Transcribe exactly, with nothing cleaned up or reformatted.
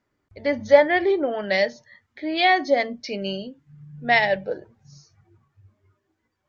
It is generally known as Craigentinny marbles.